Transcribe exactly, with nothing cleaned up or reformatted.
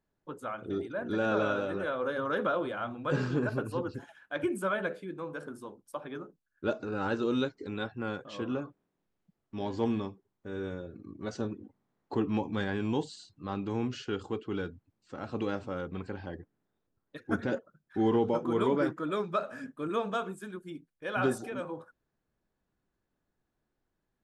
خد زعلتني. لا انت لا كده لا لا الدنيا لا قري- قريبه قوي يا عم. امال اللي داخل ظابط اكيد زمايلك فيه انهم داخل ظابط، صح كده؟ لا، انا عايز اقول لك ان احنا اه. شله معظمنا آه، مثلا كل م- يعني النص ما عندهمش اخوات ولاد، فاخدوا اعفاء من غير حاجه. وت... وربع كلهم بي... والربع كلهم بقى كلهم بقى بينزلوا فيك، هي بز... العسكرة اهو.